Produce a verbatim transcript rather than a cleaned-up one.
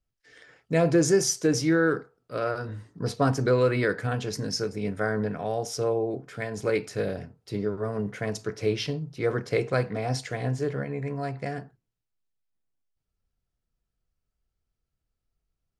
Now, does this, does your uh, responsibility or consciousness of the environment also translate to to your own transportation? Do you ever take like mass transit or anything like that?